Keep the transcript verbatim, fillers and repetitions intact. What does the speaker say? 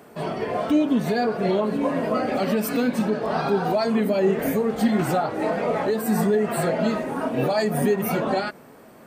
Tudo zero quilômetro. A gestante do, do Vale do Ivaí que for utilizar esses leitos aqui vai verificar